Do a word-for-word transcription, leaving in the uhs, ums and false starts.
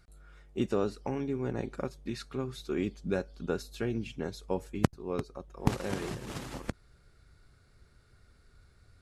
It was only when I got this close to it that the strangeness of it was at all evident.